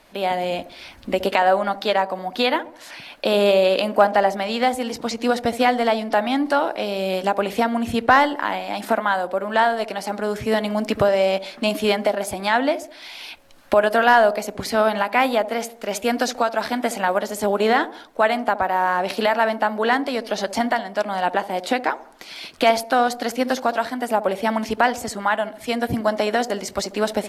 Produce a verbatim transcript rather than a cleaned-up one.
De, de que cada uno quiera como quiera. Eh, en cuanto a las medidas y el dispositivo especial del Ayuntamiento, eh, la Policía Municipal ha, ha informado, por un lado, de que no se han producido ningún tipo de, de incidentes reseñables. Por otro lado, que se puso en la calle a tres, trescientos cuatro agentes en labores de seguridad, cuarenta para vigilar la venta ambulante y otros ochenta en el entorno de la Plaza de Chueca. Que a estos trescientos cuatro agentes de la Policía Municipal se sumaron ciento cincuenta y dos del dispositivo especial